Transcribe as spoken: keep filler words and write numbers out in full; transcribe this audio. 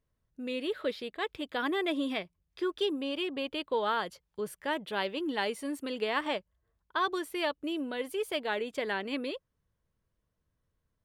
मेरी खुशी का ठिकाना नहीं है क्योंकि मेरे बेटे को आज उसका ड्राइविंग लाइसेंस मिल गया है। अब उसे अपनी मर्जी से गाड़ी चलाने में